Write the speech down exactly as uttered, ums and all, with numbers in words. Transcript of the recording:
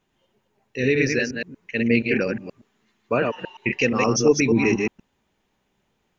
Television can make you learn, but it can also be good.